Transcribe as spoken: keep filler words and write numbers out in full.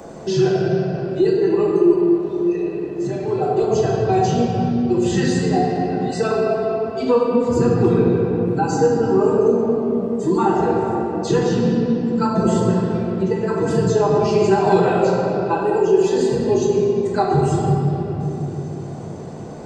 że w jednym roku cebula do przepaci, to wszyscy jak napisał idą w cebulę. W następnym roku w marchew, w trzecim w kapustę. I tę kapustę trzeba później zaorać, dlatego że wszyscy poszli w kapustę.